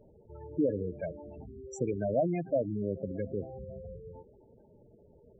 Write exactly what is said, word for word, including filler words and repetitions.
Первый этап – соревнования по огневой подготовке.